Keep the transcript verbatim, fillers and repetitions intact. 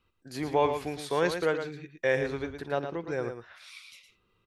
desenvolve funções para é, resolver determinado problema.